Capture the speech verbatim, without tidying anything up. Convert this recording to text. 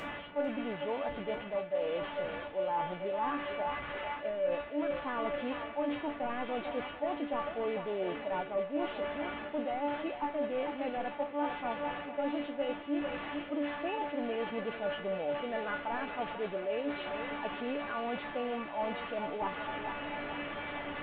disponibilizou aqui dentro da U B S Olavo Bilac é, uma sala aqui onde que o C R A S, onde que esse ponto de apoio do C R A S Augusta pudesse atender melhor a população. Então a gente veio aqui para o centro mesmo do Santos Dumont, né, na Praça Alfredo Leite, aqui onde tem onde tem o